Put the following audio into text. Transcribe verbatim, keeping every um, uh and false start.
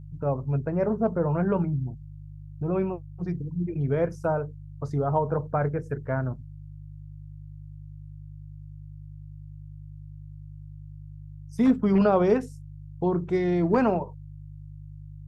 Claro, montaña rusa, pero no es lo mismo. No es lo mismo si tú vas a Universal o si vas a otros parques cercanos. Sí, fui una vez porque, bueno,